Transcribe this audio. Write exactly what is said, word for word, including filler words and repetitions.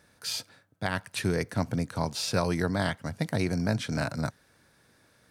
back to a company called Sell Your Mac. And I think I even mentioned that in that.